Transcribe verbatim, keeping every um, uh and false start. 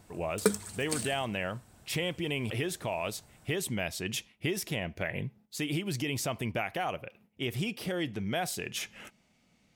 it was. They were down there championing his cause, his message, his campaign. See, he was getting something back out of it. If he carried the message